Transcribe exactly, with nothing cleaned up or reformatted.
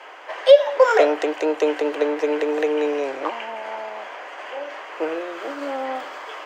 Ting ting ting ting ting ting ting ting ting.